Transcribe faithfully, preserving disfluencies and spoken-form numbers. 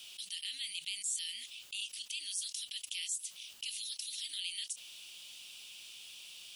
de Hamann et Benson et écoutez nos autres podcasts que vous retrouverez dans les notes.